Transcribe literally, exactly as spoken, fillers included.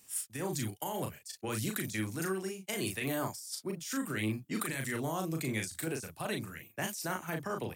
They'll do all of it, while you can do literally anything else. With TruGreen, you can have your lawn looking as good as a putting green. That's not hyperbole.